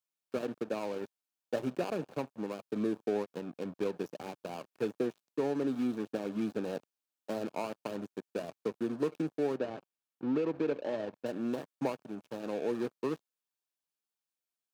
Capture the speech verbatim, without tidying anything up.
striking for dollars, that he got uncomfortable enough to move forward and, and build this app out, because there's so many users now using it and are finding success. So if you're looking for that little bit of edge, that next marketing channel, or your first